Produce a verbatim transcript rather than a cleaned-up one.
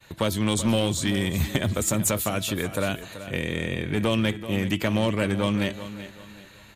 quasi un'osmosi abbastanza facile tra eh, le donne eh, di Camorra e le donne